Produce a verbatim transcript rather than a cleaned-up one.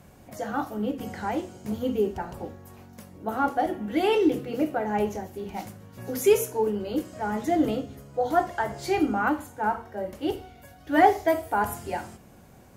जहां उन्हें दिखाई नहीं देता हो। वहां पर ब्रेल लिपि में पढ़ाई जाती है। उसी स्कूल में प्रांजल ने बहुत अच्छे मार्क्स प्राप्त करके ट्वेल्थ तक पास किया।